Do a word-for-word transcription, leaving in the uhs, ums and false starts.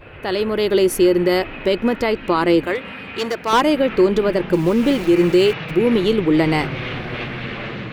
தலைமுறைகளைச் சேர்ந்த பெக்மடைட் பாறைகள் இந்த பாறைகள் தோன்றுவதற்கு முன்பில் இருந்தே பூமியில் உள்ளன.